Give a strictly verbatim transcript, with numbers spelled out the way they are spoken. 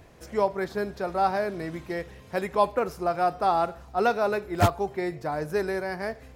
Rescue operation चल रहा है। नेवी के हेलीकॉप्टर्स लगातार अलग अलग इलाकों के जायजे ले रहे हैं।